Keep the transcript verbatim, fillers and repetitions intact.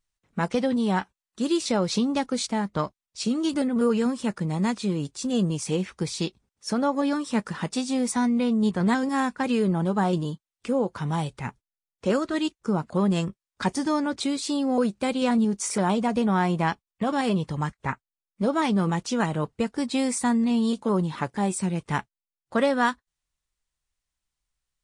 マケドニア、ギリシャを侵略した後、シンギドゥヌムをよんひゃくななじゅういちねんに征服し、その後よんひゃくはちじゅうさんねんにドナウ川下流のノバイに居を構えた。テオドリックは後年、活動の中心をイタリアに移す間での間、ノバエに泊まった。ノバエの町はろっぴゃくじゅうさんねん以降に破壊された。これは、